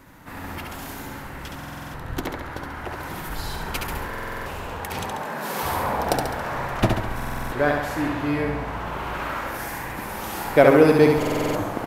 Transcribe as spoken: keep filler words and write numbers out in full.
Back seat view. Got a really big